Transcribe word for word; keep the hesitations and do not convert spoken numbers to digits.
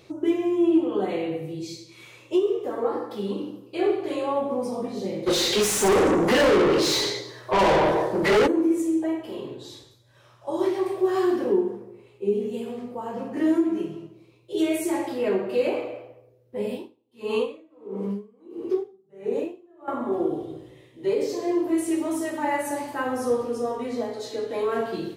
bem leves. Então aqui eu tenho alguns objetos que são grandes, ó, grandes e pequenos. Olha o quadro, ele é um quadro grande. E esse aqui é o quê? Pequeno. Muito bem, meu amor. Deixa eu ver se você vai acertar os outros objetos que eu tenho aqui.